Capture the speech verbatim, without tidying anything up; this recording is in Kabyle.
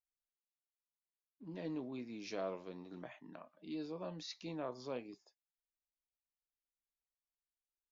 Nnan wid ijeṛṛben lmeḥna: Yeẓra meskin rẓaget.